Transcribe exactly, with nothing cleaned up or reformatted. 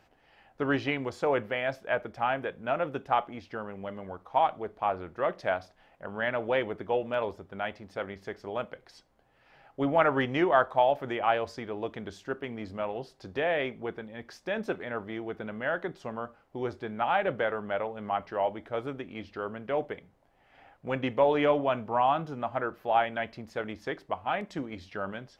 The regime was so advanced at the time that none of the top East German women were caught with positive drug tests and ran away with the gold medals at the nineteen seventy-six Olympics. We want to renew our call for the I O C to look into stripping these medals today with an extensive interview with an American swimmer who was denied a better medal in Montreal because of the East German doping. Wendy Beaulieu won bronze in the hundred fly in nineteen seventy-six behind two East Germans,